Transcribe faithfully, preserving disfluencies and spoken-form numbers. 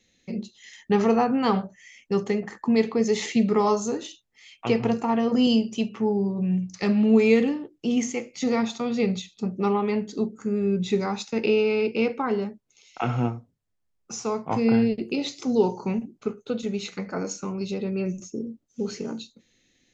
Na verdade, não. Ele tem que comer coisas fibrosas, que é para Aham. estar ali, tipo, a moer, e isso é que desgasta os dentes. Portanto, normalmente o que desgasta é, é a palha. Aham. Só Ok. que este louco, porque todos os bichos cá em casa são ligeiramente alucinados,